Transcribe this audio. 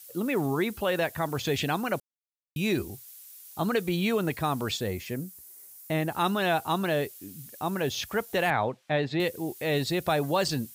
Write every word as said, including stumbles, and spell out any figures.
let me replay that conversation. I'm going to you. I'm going to be you in the conversation, and I'm going to I'm going to I'm going to script it out as it as if I wasn't